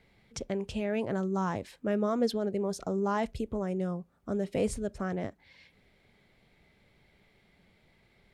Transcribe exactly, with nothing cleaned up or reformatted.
and caring and alive. My mom is one of the most alive people I know on the face of the planet.